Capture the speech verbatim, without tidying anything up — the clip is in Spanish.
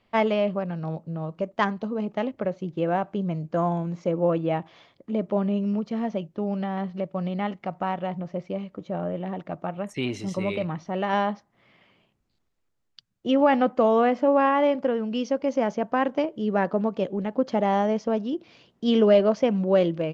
vegetales, bueno, no, no que tantos vegetales, pero sí lleva pimentón, cebolla, le ponen muchas aceitunas, le ponen alcaparras, no sé si has escuchado de las alcaparras, Sí, sí, son como que sí. más saladas. Y bueno, todo eso va dentro de un guiso que se hace aparte y va como que una cucharada de eso allí y luego se envuelve